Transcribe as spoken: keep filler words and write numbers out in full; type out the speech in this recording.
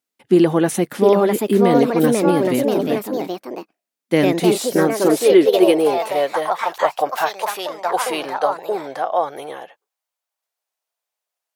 ville hålla sig kvar, ville hålla sig kvar i människornas i medvetande. medvetande. Den, Den tystnad som slutligen inträdde var kompakt och fylld av onda aningar.